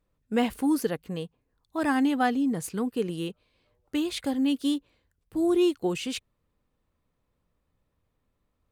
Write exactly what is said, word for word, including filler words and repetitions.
محفوظ رکھنے اور آنے والی نسلوں کے لیے پیش کرنے کی پوری کوشش